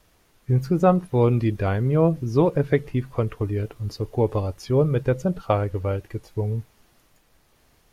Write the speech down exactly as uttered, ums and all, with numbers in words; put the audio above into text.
Insgesamt wurden die Daimyō so effektiv kontrolliert und zur Kooperation mit der Zentralgewalt gezwungen.